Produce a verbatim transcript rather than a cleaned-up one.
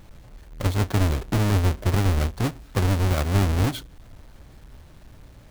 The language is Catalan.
Has de tenir un major corrent elèctric per millorar molt més